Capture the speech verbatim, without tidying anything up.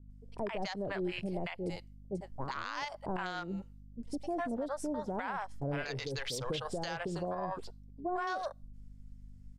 I, I definitely connected to that. Um, just because middle school's rough. I don't know, is there social status involved? Well,